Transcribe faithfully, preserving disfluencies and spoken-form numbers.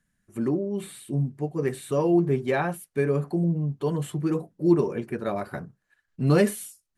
blues, un poco de soul, de jazz, pero es como un tono súper oscuro el que trabajan. No es